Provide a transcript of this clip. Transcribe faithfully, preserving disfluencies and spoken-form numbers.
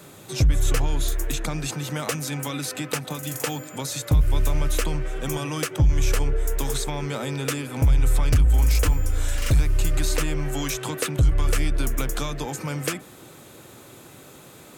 Zu spät zu Haus, ich kann dich nicht mehr ansehen, weil es geht unter die Haut. Was ich tat, war damals dumm, immer Leute um mich rum. Doch es war mir eine Lehre, meine Feinde wurden stumm. Dreckiges Leben, wo ich trotzdem drüber rede, bleib gerade auf meinem Weg.